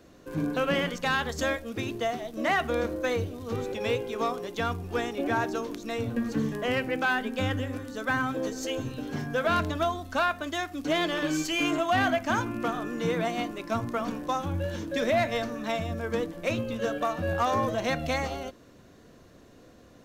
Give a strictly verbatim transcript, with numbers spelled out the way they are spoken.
Well, he's got a certain beat that never fails to make you want to jump when he drives those nails. Everybody gathers around to see the rock and roll carpenter from Tennessee. Well, they come from near and they come from far to hear him hammer it eight to the bar. All the hep cats